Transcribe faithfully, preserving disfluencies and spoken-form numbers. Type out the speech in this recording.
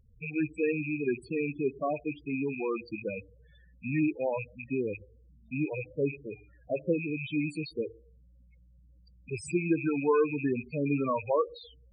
Everything you would attend to accomplish through your word today. You are good. You are faithful. I pray, Lord Jesus, that the seed of your word will be implanted in our hearts.